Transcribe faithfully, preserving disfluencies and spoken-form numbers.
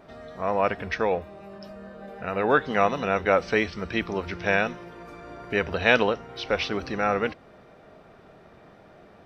Well, out of control. Now they're working on them, and I've got faith in the people of Japan to be able to handle it, especially with the amount of interest.